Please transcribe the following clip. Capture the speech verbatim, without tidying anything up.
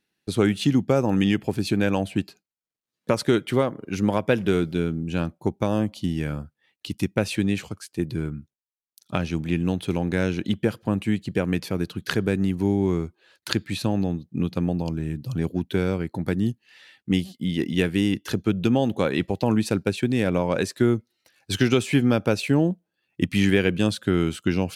que ce soit utile ou pas dans le milieu professionnel ensuite. Parce que, tu vois, je me rappelle de... de j'ai un copain qui, euh, qui était passionné, je crois que c'était de... Ah, j'ai oublié le nom de ce langage hyper pointu qui permet de faire des trucs très bas niveau, euh, très puissants, dans, notamment dans les, dans les routeurs et compagnie. Mais il y, y avait très peu de demandes, quoi. Et pourtant, lui, ça le passionnait. Alors, est-ce que, est-ce que je dois suivre ma passion et puis je verrai bien ce que, ce que j'en